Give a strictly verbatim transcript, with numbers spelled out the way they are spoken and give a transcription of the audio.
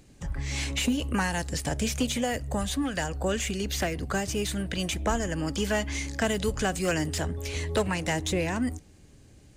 Și, mai arată statisticile, consumul de alcool și lipsa educației sunt principalele motive care duc la violență. Tocmai de aceea,